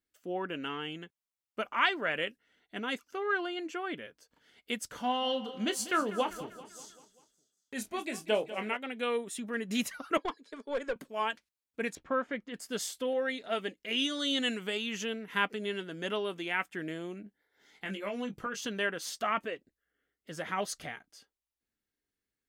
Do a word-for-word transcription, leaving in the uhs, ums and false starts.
four to nine. But I read it, and I thoroughly enjoyed it. It's called Mister Waffles. This book is dope. I'm not going to go super into detail. I don't want to give away the plot. But it's perfect. It's the story of an alien invasion happening in the middle of the afternoon. And the only person there to stop it is a house cat.